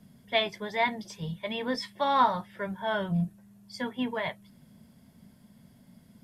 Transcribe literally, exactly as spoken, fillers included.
The place was empty, and he was far from home, so he wept.